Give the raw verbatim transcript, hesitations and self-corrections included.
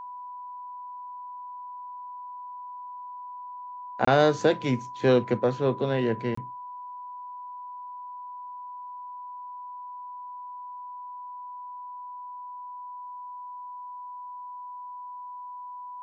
Ah, Saki, pero ¿qué pasó con ella? ¿Qué?